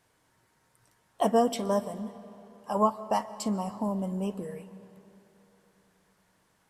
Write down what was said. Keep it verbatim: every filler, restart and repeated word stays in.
About eleven, I walked back to my home in Maybury.